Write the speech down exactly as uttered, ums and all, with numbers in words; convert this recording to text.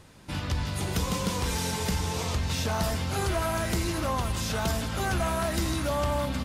Shine a light on, shine a light on.